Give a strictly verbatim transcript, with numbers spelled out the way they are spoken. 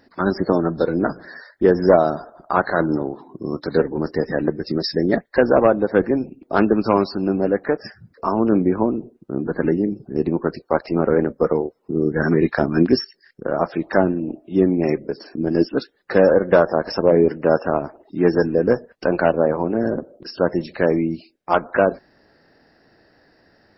አንስተው ነበርና የዛ አካል ነው ተደርጎ መታየት ያለበት ይመስለኛል። ከዛ ባለፈ ግን አንድምታውን ስንመለከት አሁንም ቢሆን በተለይም የዲሞክራቲክ ፓርቲ መራው የነበረው የአሜሪካ መንግስት አፍሪካን የሚያይበት መነጽር ከእርዳታ ከሰብአዊ እርዳታ የዘለለ ጠንካራ የሆነ ስትራቴጂካዊ አጋር